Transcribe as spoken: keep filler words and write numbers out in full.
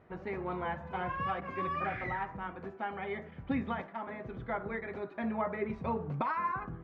I'm gonna say it one last time. Probably gonna cut out the last time, but this time right here, please like, comment, and subscribe. We're gonna go tend to our baby, so bye.